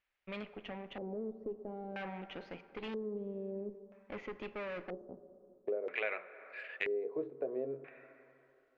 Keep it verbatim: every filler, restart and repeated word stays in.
También escucho mucha música, muchos streaming, ese tipo de cosas. Claro, claro. Eh, justo también